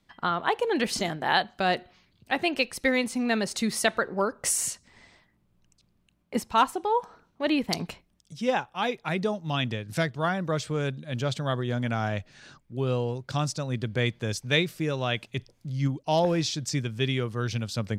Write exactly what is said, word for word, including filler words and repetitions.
Um, I can understand that, but I think experiencing them as two separate works is possible. What do you think? Yeah, I, I don't mind it. In fact, Brian Brushwood and Justin Robert Young and I will constantly debate this. They feel like it. You always should see the video version of something